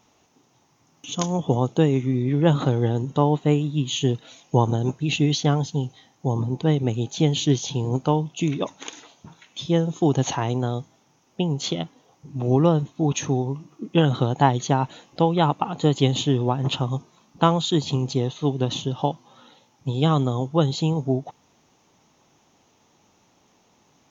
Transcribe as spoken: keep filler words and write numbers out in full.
生活对于任何人都非易事，我们必须相信，我们对每一件事情都具有天赋的才能，并且无论付出任何代价，都要把这件事完成。当事情结束的时候，你要能问心无愧。